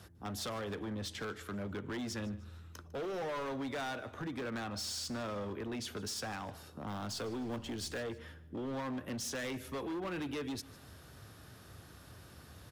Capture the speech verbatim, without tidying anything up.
I'm sorry that we missed church for no good reason. Or we got a pretty good amount of snow, at least for the south. Uh, so we want you to stay warm and safe. But we wanted to give you